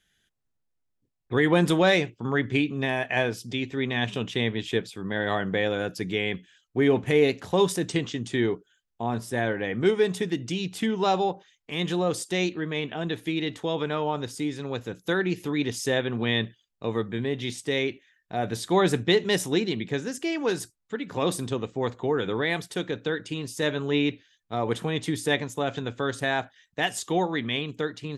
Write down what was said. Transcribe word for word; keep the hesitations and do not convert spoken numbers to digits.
Three wins away from repeating as D three national championships for Mary Hardin Baylor. That's a game we will pay close attention to on Saturday. Move into the D two level. Angelo State remained undefeated, twelve and oh on the season with a thirty-three to seven win over Bemidji State. Uh, the score is a bit misleading because this game was pretty close until the fourth quarter. The Rams took a thirteen seven lead uh, with twenty-two seconds left in the first half. That score remained thirteen